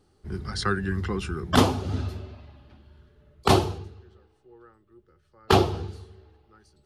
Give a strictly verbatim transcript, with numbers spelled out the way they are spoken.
I started getting closer to. Here's our four round group at five minutes, nice and